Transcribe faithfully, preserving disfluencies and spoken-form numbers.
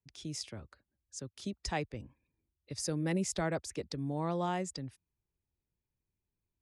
keystroke. So keep typing. If so many startups get demoralized and